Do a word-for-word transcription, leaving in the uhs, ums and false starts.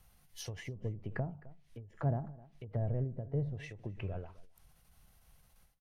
soziopolitika, euskara eta errealitate soziokulturala.